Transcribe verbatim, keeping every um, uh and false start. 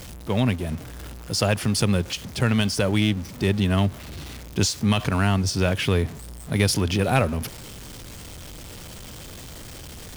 going again. Aside from some of the ch tournaments that we did, you know, just mucking around, this is actually, I guess, legit. I don't know.